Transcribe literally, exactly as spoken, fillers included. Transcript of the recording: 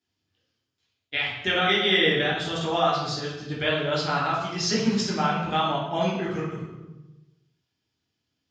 Ja, det er jo nok ikke øh, verdens største overraskelse efter de debatter, vi også har haft i de seneste mange programmer om økonomi.